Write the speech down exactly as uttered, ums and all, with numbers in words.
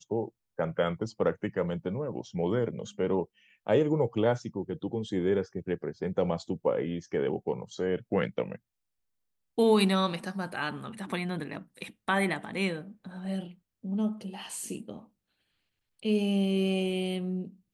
o cantantes prácticamente nuevos, modernos, pero ¿hay alguno clásico que tú consideras que representa más tu país, que debo conocer? Cuéntame. Uy, no, me estás matando, me estás poniendo entre la espada y la pared. A ver, uno clásico. Eh,